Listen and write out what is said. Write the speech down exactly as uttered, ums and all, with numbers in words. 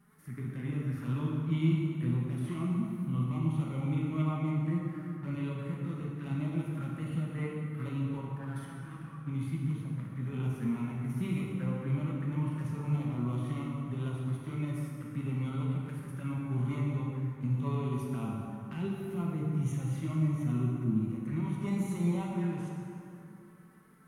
Secretarías de Salud y Educación, nos vamos a reunir nuevamente con el objeto de planear la estrategia de reincorporación de municipios a partir de la semana que sigue, pero primero tenemos que hacer una evaluación de las cuestiones epidemiológicas que están ocurriendo en todo el estado. Alfabetización en salud pública. Tenemos que enseñarles